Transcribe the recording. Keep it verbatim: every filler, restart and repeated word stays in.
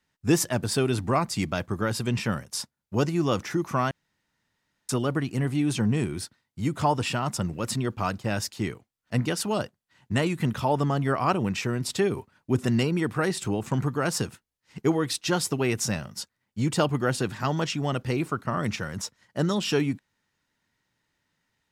This episode is brought to you by Progressive Insurance. Whether you love true crime, celebrity interviews, or news, you call the shots on what's in your podcast queue. And guess what? Now you can call them on your auto insurance too, with the Name Your Price tool from Progressive. It works just the way it sounds. You tell Progressive how much you want to pay for car insurance, and they'll show you.